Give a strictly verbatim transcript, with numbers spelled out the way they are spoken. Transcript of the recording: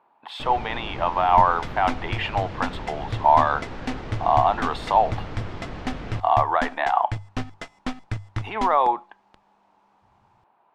So many of our foundational principles are uh, under assault uh, right now. He wrote,